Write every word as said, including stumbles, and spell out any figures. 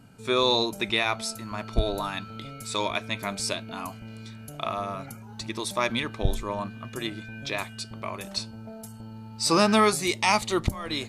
fill the gaps in my pole line. So I think I'm set now uh, to get those five meter poles rolling. I'm pretty jacked about it. So then there was the after party